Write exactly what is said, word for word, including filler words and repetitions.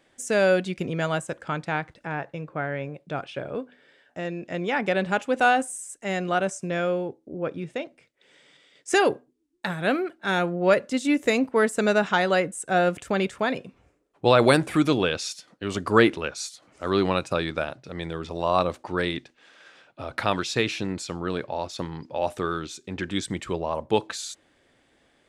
So you can email us at contact at inquiring dot show. And, and yeah, get in touch with us and let us know what you think. So, Adam, uh, what did you think were some of the highlights of twenty twenty? Well, I went through the list. It was a great list. I really want to tell you that. I mean, there was a lot of great uh, conversations. Some really awesome authors introduced me to a lot of books.